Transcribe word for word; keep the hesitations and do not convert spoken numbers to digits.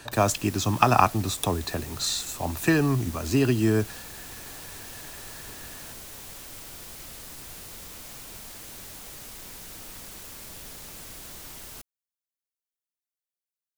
Podcast geht es um alle Arten des Storytellings, vom Film über Serie,